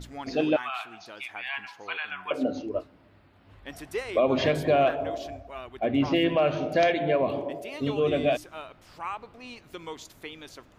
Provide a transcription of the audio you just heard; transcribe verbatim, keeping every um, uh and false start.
one who actually does have control in this world. And today, babu shakka hadisai masu tarin yawa sun zo daga probably the most famous of